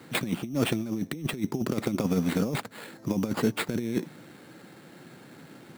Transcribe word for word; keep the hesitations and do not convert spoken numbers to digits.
Chin osiągnęły pięć i pół procent wzrost wobec cztery